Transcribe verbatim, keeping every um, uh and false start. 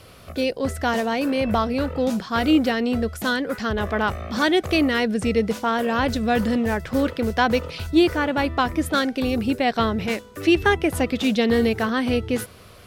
कि उस कार्रवाई में बागियों को भारी जानी नुकसान उठाना पड़ा। भारत के नायब वजीर दिफा राजवर्धन राठौर के मुताबिक ये कार्रवाई पाकिस्तान के लिए भी पैगाम है। फीफा के सेक्रेटरी जनरल ने कहा है कि